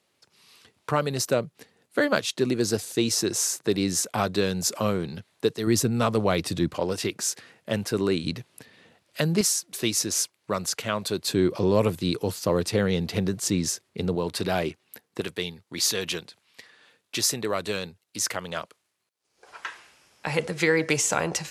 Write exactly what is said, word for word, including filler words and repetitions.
Prime Minister very much delivers a thesis that is Ardern's own, that there is another way to do politics and to lead. And this thesis runs counter to a lot of the authoritarian tendencies in the world today that have been resurgent. Jacinda Ardern is coming up. I had the very best scientific